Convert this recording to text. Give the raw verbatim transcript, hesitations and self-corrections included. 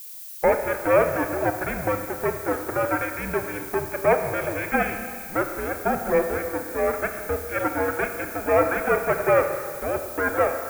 ਅੱਜ ਸਰਕਾਰ ਤੁਹਾਨੂੰ ਆਪਣੀ ਮਨਪਸੰਦ ਕਲਪਨਾ ਲੜੀ ਦੀ ਨਵੀਨਤਮ ਕਿਤਾਬ ਮਿਲ ਹੀ ਗਈ। ਮੈਂ ਫਿਰ ਤੋਂ ਕਲਾਸਿਕ ਸੰਸਾਰ ਵਿੱਚ ਤੁੱਕੇ ਲਗਾਉਣ ਲਈ ਇੰਤਜ਼ਾਰ ਨਹੀਂ ਕਰ ਸਕਦਾ। ਦੋਸਤ ਪਹਿਲਾਂ